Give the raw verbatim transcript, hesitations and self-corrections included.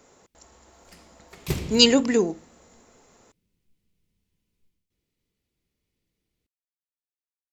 не люблю